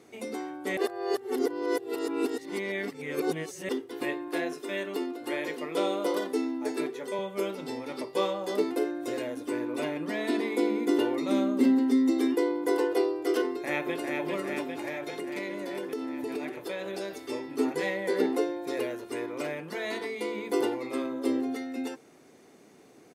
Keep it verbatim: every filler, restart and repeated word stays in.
Fit as a fiddle, ready for love. I could jump over the moon up above. Fit as a fiddle and ready for love. Haven't, haven't, haven't, haven't cared. You're like a feather that's floating on air. Fit as a fiddle and ready for love.